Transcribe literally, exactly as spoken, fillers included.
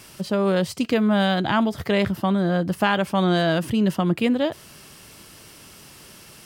Zo uh, stiekem uh, een aanbod gekregen van uh, de vader van uh, vrienden van mijn kinderen.